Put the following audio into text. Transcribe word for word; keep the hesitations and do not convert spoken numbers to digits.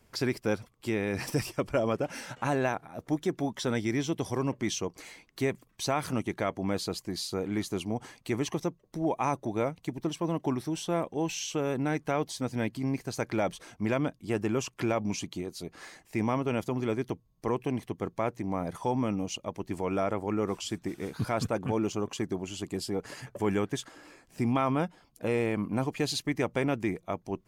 ξρίχτερ και τέτοια πράγματα, αλλά που και που ξαναγυρίζω το χρόνο πίσω και ψάχνω και κάπου μέσα στις λίστες μου και βρίσκω αυτά που άκουγα και που τέλος πάντων ακολουθούσα ως night out στην Αθηναϊκή νύχτα στα κλαμπς. Μιλάμε για εντελώς κλαμπ μουσική, έτσι. Θυμάμαι τον εαυτό μου δηλαδή το πρώτο νυχτοπερπάτημα ερχόμενος από τη Βολάρα, Βόλιο Rock City, hashtag Βόλιος Rock City, όπως είσαι και εσύ Βολιώτης. Θυμάμαι ε, να έχω πιάσει σπίτι απέναντι από